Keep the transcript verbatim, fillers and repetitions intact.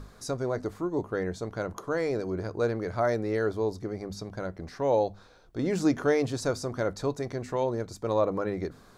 something like the frugal crane or some kind of crane that would let him get high in the air as well as giving him some kind of control. But usually cranes just have some kind of tilting control, and you have to spend a lot of money to get